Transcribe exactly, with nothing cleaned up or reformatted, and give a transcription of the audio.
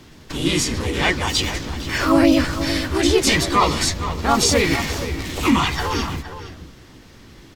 Easy, lady, I got you. Who are you? What are you doing? Name's Carlos. I'm saving you. Come on.